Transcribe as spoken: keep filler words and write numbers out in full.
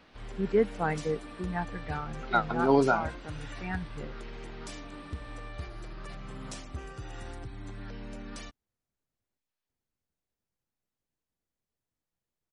He did find it soon after dawn, and not far from the sand pit.